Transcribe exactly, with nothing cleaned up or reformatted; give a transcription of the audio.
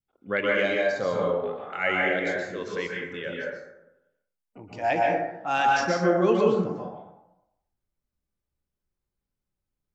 ready yet, so I actually feel safe with Diaz. Okay. Uh, Trevor Rosenthal.